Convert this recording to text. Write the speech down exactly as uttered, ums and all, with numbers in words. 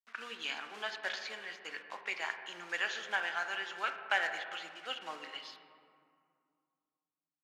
Incluye algunas versiones del Opera y numerosos navegadores web para dispositivos móviles.